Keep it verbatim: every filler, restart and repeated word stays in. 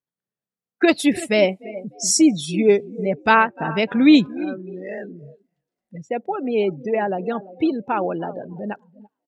Que tu fais si Dieu n'est pas avec lui? C'est premier deux à la gagne pile parole là-dedans.